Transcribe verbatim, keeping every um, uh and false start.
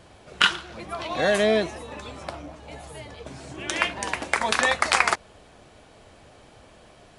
There it is. Come on, six.